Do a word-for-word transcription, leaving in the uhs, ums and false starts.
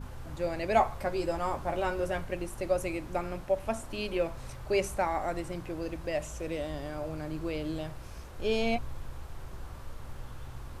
Giovane, però capito, no? Parlando sempre di queste cose che danno un po' fastidio, questa ad esempio potrebbe essere una di quelle. E